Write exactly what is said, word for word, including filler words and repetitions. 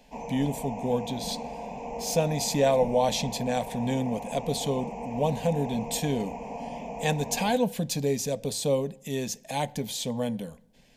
beautiful, gorgeous, sunny Seattle, Washington afternoon with episode one hundred two. And the title for today's episode is Active Surrender.